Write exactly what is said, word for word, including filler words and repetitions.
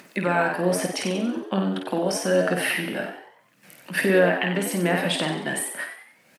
über große Themen und große Gefühle. Für ein bisschen mehr Verständnis.